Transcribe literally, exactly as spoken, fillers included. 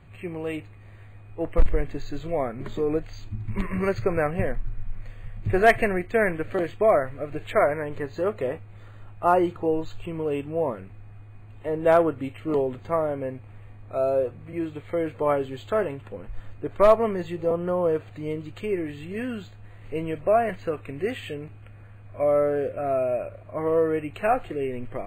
accumulate open parenthesis one. So let's let's come down here, because I can return the first bar of the chart, and I can say, okay, I equals accumulate one, and that would be true all the time, and uh, use the first bar as your starting point. The problem is you don't know if the indicators used in your buy and sell condition are uh, are already calculating properly.